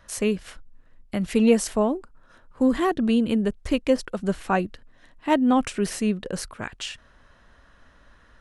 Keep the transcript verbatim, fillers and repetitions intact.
safe, and Phileas Fogg, who had been in the thickest of the fight, had not received a scratch.